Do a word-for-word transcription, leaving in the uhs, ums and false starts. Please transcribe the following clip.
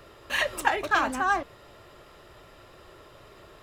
ใช่ค่ะใช่